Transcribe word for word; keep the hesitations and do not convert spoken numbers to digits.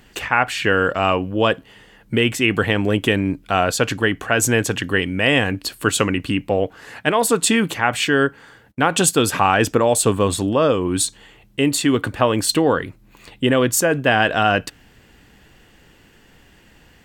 capture uh, what makes Abraham Lincoln uh, such a great president, such a great man t- for so many people, and also to capture not just those highs, but also those lows into a compelling story. You know, it's said that uh,